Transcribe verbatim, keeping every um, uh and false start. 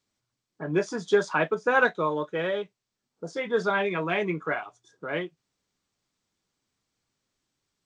and this is just hypothetical, okay? Let's say designing a landing craft, right?